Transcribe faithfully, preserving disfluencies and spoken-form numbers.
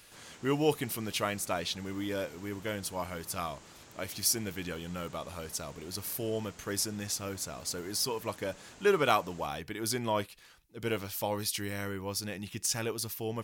We were walking from the train station and we were, uh, we were going to our hotel. If you've seen the video, you'll know about the hotel, but it was a former prison, this hotel. So it was sort of like a little bit out the way, but it was in like a bit of a forestry area, wasn't it? And you could tell it was a former